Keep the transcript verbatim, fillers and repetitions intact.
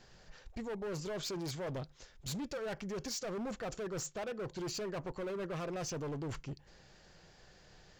Piwo było zdrowsze niż woda. Brzmi to jak idiotyczna wymówka twojego starego, który sięga po kolejnego harnasia do lodówki.